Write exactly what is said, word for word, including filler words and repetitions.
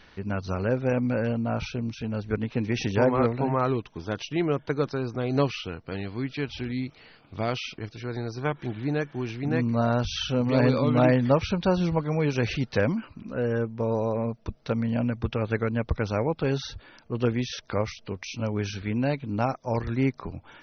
nad zalewem naszym, czyli nad zbiornikiem dwieście działek budowlanych. Pomalutku. Zacznijmy od tego, co jest najnowsze, panie wójcie, czyli wasz, jak to się ładnie nazywa, pingwinek, łyżwinek? Naszym naj, najnowszym, teraz już mogę mówić, że hitem, bo to minione półtora tygodnia pokazało, to jest lodowisko sztuczne łyżwinek na Orliku.